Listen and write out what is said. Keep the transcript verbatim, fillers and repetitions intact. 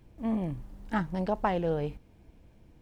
อืมอ่ะงั้นก็ไปเลย